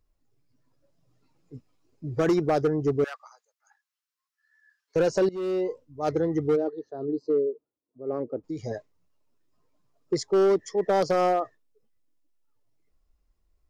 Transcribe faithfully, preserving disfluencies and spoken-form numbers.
बड़ी बादरन जुबोया कहा जाता है। दरअसल ये बादरन जुबोया की फैमिली से बिलोंग करती है। इसको छोटा सा